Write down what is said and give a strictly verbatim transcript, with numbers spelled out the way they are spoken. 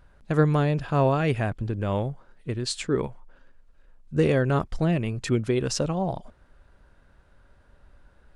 Never mind how I happen to know it is true. They are not planning to invade us at all.